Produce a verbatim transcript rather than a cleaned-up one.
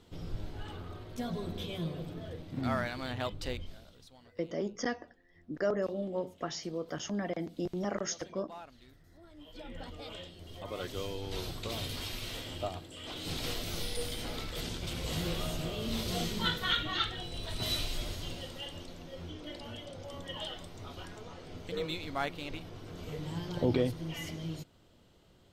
Double kill. All right, I'm going to help take uh, this one. Eta hitzak gaur egungo pasibotasunaren inarrosteko. How about I go across? Stop. Can you mute your mic, Andy? Okay.